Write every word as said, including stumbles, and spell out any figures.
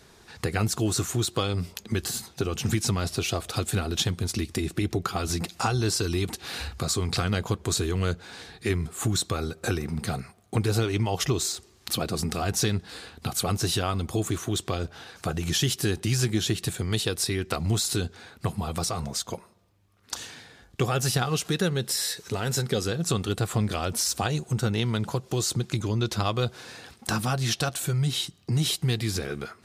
Der ganz große Fußball mit der deutschen Vizemeisterschaft, Halbfinale Champions League, D F B-Pokalsieg, alles erlebt, was so ein kleiner Cottbuser Junge im Fußball erleben kann. Und deshalb eben auch Schluss. zweitausenddreizehn, nach zwanzig Jahren im Profifußball, war die Geschichte, diese Geschichte für mich erzählt, da musste noch mal was anderes kommen. Doch als ich Jahre später mit Lions and Gazelles und Ritter von Graal zwei Unternehmen in Cottbus mitgegründet habe, da war die Stadt für mich nicht mehr dieselbe.